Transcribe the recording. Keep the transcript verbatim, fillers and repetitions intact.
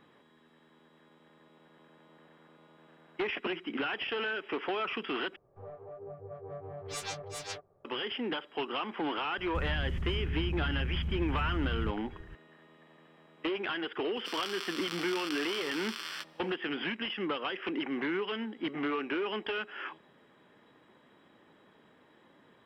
Hier spricht die Leitstelle für Feuerschutz und Rettung. Wir unterbrechen das Programm vom Radio R S T wegen einer wichtigen Warnmeldung. Wegen eines Großbrandes in Ibbenbüren-Lehen kommt es im südlichen Bereich von Ibbenbüren, Ibbenbüren-Dörente